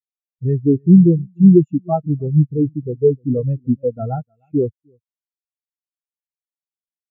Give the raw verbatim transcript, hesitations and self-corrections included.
rezultând în cincizeci și patru de mii trei sute doi kilometri pedalați și o